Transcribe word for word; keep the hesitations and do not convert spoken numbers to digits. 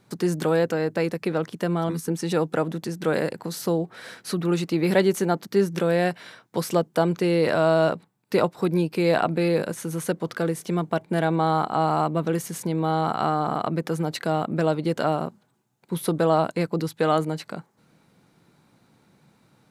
To ty zdroje, to je tady taky velký téma, ale myslím si, že opravdu ty zdroje jako jsou, jsou důležitý. Vyhradit si na to ty zdroje, poslat tam ty, uh, ty obchodníky, aby se zase potkali s těma partnerama a bavili se s nima a aby ta značka byla vidět a působila jako dospělá značka.